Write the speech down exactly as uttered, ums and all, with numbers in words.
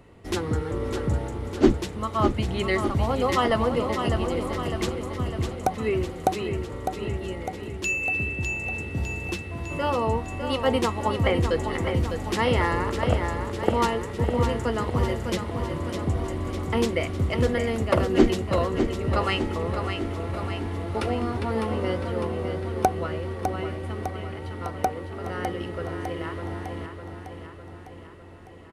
Lang naman. Maka-beginners ako, no? Kala mo, hindi ako beginners. Wait, wait, beginners. So, hindi pa din ako kontento dyan. Kaya, kaya, kukunin ko lang ulit, ko lang ulit, ko lang ulit. Ay, hindi. Ito na lang yung gagamitin ko. Yung kamay ko, kamay ko, kamay ko. Kukuha ko ng medyo, medyo white, white, something, at saka paghahaluin ko lang sila.